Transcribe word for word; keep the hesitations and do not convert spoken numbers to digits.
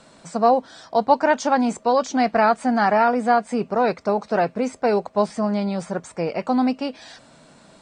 o pokračovaní spoločnej práce na realizácii projektov, ktoré prispejú k posilneniu srbskej ekonomiky